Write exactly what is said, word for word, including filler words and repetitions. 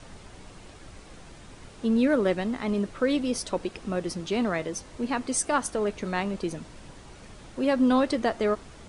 In Year eleven and in the previous topic, Motors and Generators, we have discussed electromagnetism. We have noted that there are